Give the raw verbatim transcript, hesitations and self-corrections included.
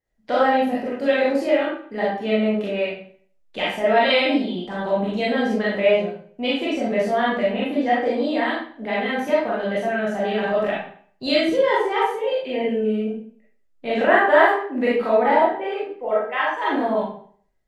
Toda la infraestructura que pusieron la tienen que, que hacer valer y están compitiendo encima entre ellos. Netflix empezó antes, Netflix ya tenía ganancias cuando empezaron a salir las otras. Y encima se hace el, el rata de cobrarte por casa, no.